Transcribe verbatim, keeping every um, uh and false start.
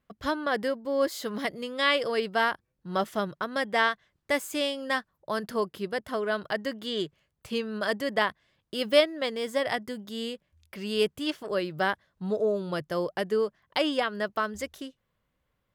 ꯃꯐꯝ ꯑꯗꯨꯕꯨ ꯁꯨꯝꯍꯠꯅꯤꯡꯉꯥꯏ ꯑꯣꯏꯕ ꯃꯐꯝ ꯑꯃꯗ ꯇꯁꯦꯡꯅ ꯑꯣꯟꯊꯣꯛꯈꯤꯕ ꯊꯧꯔꯝ ꯑꯗꯨꯒꯤ ꯊꯤꯝ ꯑꯗꯨꯗ ꯏꯚꯦꯟꯠ ꯃꯦꯅꯦꯖꯔ ꯑꯗꯨꯒꯤ ꯀ꯭ꯔꯤꯑꯦꯇꯤꯕ ꯑꯣꯏꯕ ꯃꯑꯣꯡ ꯃꯇꯧ ꯑꯗꯨ ꯑꯩ ꯌꯥꯝꯅ ꯄꯥꯝꯖꯈꯤ ꯫